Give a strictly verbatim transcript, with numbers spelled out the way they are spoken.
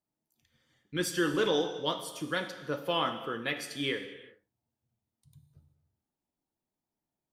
Mister Little wants to rent the farm for next year.